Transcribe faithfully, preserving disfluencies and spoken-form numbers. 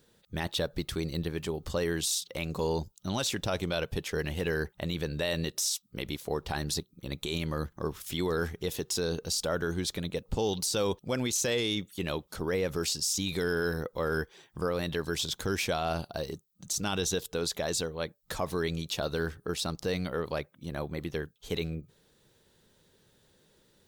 matchup between individual players angle, unless you're talking about a pitcher and a hitter. And even then, it's maybe four times in a game or, or fewer if it's a, a starter who's going to get pulled. So when we say, you know, Correa versus Seager or Verlander versus Kershaw, uh, it, it's not as if those guys are like covering each other or something, or like, you know, maybe they're hitting